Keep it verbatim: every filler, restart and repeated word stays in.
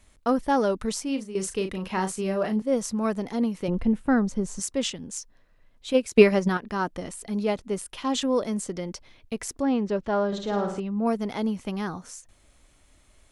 Othello perceives the escaping Cassio, and this, more than anything, confirms his suspicions. Shakespeare has not got this, and yet this casual incident explains Othello's jealousy more than anything else.